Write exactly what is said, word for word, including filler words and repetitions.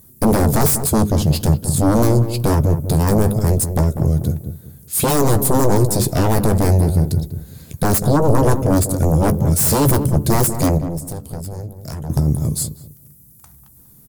In der westtürkischen Stadt Suva starben dreihunderteins Bergleute. vierhundertfünfundneunzig Arbeiter werden gerettet. Das Grubenvolk löste erneut massive Protest gegen Ministerpräsident Erdogan aus.